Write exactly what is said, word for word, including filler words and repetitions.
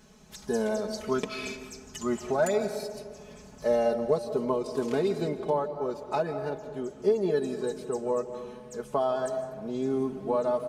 the switch replaced. And what's the most amazing part was I didn't have to do any of these extra work if I knew what I've